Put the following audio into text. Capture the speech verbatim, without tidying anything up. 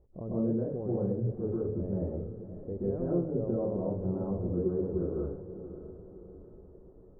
On the next morning, the first of May, they found themselves off the mouth of the great river.